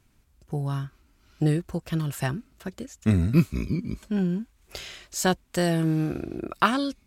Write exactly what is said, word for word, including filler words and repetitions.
på, nu på kanal fem faktiskt. Mm. Mm. Mm. Så att um, allt